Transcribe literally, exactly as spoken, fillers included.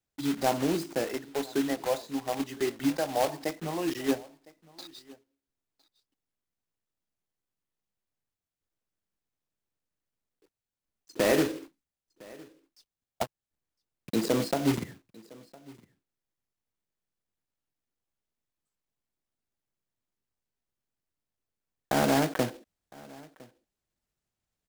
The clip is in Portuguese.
da música, ele possui negócio no ramo de bebida, moda e tecnologia. Sério? Sério? Isso eu não sabia. Isso eu não sabia. Caraca. Caraca.